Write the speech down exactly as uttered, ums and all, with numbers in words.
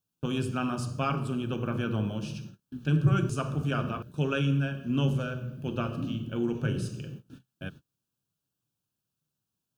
To jest dla nas bardzo niedobra wiadomość. Ten projekt zapowiada kolejne nowe podatki europejskie.